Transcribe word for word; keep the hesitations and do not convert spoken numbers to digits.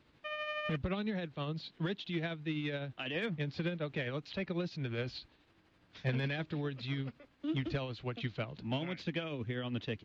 Here, put on your headphones. Rich, do you have the uh, I do. incident? Okay, let's take a listen to this. And then afterwards, you you tell us what you felt. Moments ago here on the ticket.